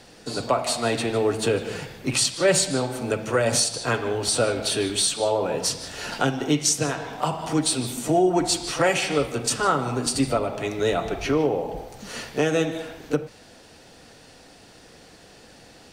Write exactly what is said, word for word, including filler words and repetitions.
The buccinator in order to express milk from the breast and also to swallow it. And it's that upwards and forwards pressure of the tongue that's developing the upper jaw. Now then, the